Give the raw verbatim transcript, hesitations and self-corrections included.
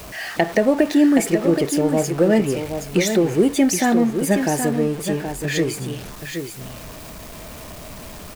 От того, какие мысли От того, крутятся какие у вас в голове, и что вы тем самым заказываете жизни.